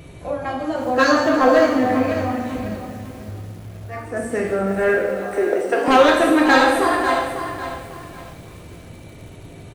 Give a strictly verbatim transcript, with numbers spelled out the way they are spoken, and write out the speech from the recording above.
ওড়নাগুলো কালারটা ভালো লাগছে দেখতেছে গঙ্গার এটা ভালো লাগছে না কালার